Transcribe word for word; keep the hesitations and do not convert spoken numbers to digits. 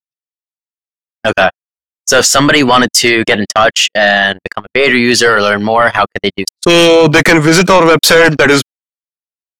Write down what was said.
Okay. So if somebody wanted to get in touch and become a beta user or learn more, how could they do so? So they can visit our website, that is